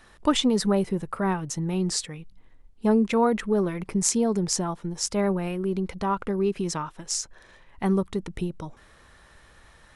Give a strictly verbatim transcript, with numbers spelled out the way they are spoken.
Pushing his way through the crowds in Main Street, young George Willard concealed himself in the stairway leading to Doctor Reefy's office and looked at the people.